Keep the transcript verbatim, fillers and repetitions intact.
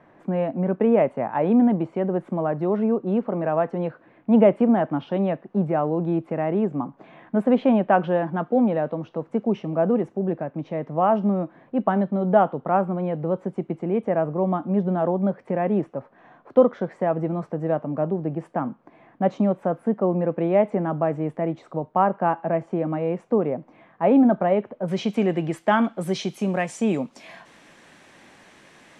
мероприятия, а именно беседовать с молодежью и формировать у них негативное отношение к идеологии терроризма. На совещании также напомнили о том, что в текущем году республика отмечает важную и памятную дату празднования двадцатипятилетия разгрома международных террористов, вторгшихся в девяносто девятом году в Дагестан. Начнется цикл мероприятий на базе исторического парка «Россия. Моя история», а именно проект «Защитили Дагестан. Защитим Россию».